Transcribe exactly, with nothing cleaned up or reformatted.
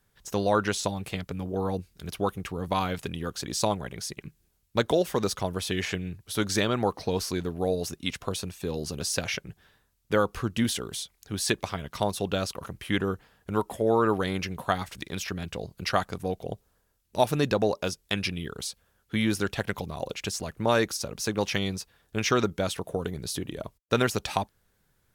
It's the largest song camp in the world, and it's working to revive the New York City songwriting scene. My goal for this conversation was to examine more closely the roles that each person fills in a session. There are producers who sit behind a console desk or computer and record, arrange, and craft the instrumental and track the vocal. Often they double as engineers who use their technical knowledge to select mics, set up signal chains, and ensure the best recording in the studio. Then there's the top